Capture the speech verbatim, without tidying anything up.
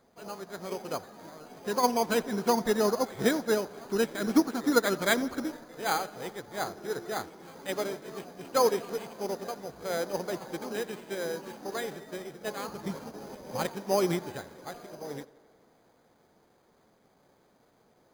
En dan weer terug naar Rotterdam. Zuid-Holland heeft in de zomerperiode ook heel veel toeristen en bezoekers natuurlijk uit het Rijnmondgebied. Ja, zeker. Ja, natuurlijk. Ja. Nee, maar de, de, de stoot is iets voor Rotterdam nog, uh, nog een beetje te doen. Hè. Dus, uh, dus voor mij is het, uh, is het net aan te fietsen. Maar ik vind het mooi om hier te zijn. Hartstikke mooi om hier te zijn.